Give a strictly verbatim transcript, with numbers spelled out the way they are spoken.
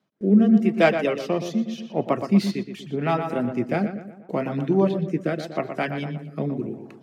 Una entitat i els socis o partícips d'una altra entitat quan ambdues entitats pertanyin a un grup.